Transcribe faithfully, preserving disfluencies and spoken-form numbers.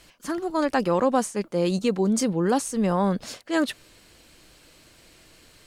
상품권을 딱 열어봤을 때 이게 뭔지 몰랐으면 그냥